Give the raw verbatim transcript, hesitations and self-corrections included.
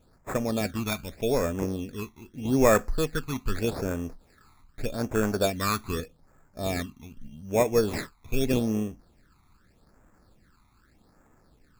someone not do that before? I mean, it, you are perfectly positioned to enter into that market. Um, what was holding